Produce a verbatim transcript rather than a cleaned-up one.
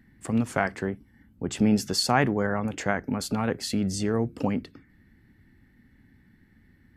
from the factory, which means the side wear on the track must not exceed zero point